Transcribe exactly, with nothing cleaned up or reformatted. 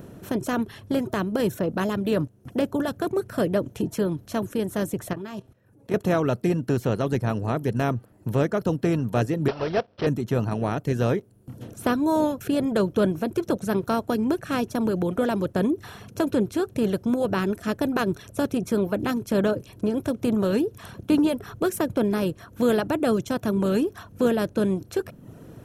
phần trăm lên tám mươi bảy phẩy ba mươi lăm điểm. Đây cũng là cấp mức khởi động thị trường trong phiên giao dịch sáng nay. Tiếp theo là tin từ Sở Giao dịch Hàng hóa Việt Nam với các thông tin và diễn biến mới nhất trên thị trường hàng hóa thế giới. Giá ngô phiên đầu tuần vẫn tiếp tục giằng co quanh mức hai trăm mười bốn đô la một tấn. Trong tuần trước thì lực mua bán khá cân bằng do thị trường vẫn đang chờ đợi những thông tin mới. Tuy nhiên, bước sang tuần này vừa là bắt đầu cho tháng mới, vừa là tuần trước